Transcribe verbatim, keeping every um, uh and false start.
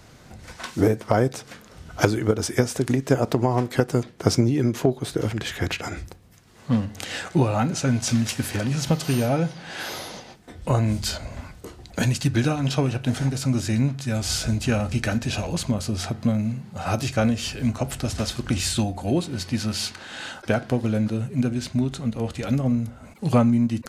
weltweit, also über das erste Glied der atomaren Kette, das nie im Fokus der Öffentlichkeit stand. Hm. Uran ist ein ziemlich gefährliches Material und wenn ich die Bilder anschaue, ich habe den Film gestern gesehen, das sind ja gigantische Ausmaße. Das hat man, hatte ich gar nicht im Kopf, dass das wirklich so groß ist, dieses Bergbaugelände in der Wismut und auch die anderen Uranminen, die